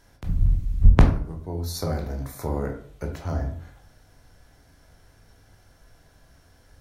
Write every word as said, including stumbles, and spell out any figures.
We were both silent for a time.